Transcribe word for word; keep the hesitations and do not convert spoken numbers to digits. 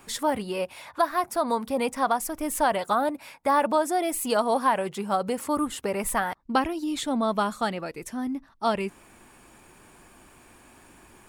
دشواریه و حتی ممکنه توسط سارقان در بازار سیاه و حراجی ها به فروش برسن. برای شما و خانوادتان آرزو